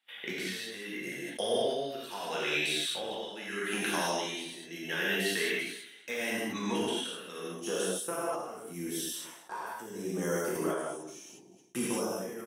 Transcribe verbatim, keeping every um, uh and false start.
existed in all the colonies, all the European colonies in the United States, and most of them just fell out of use after the American Revolution. People have